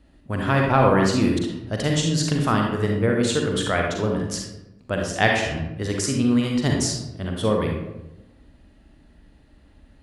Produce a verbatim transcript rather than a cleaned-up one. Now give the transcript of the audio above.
When high power is used, attention is confined within very circumscribed limits, but its action is exceedingly intense and absorbing.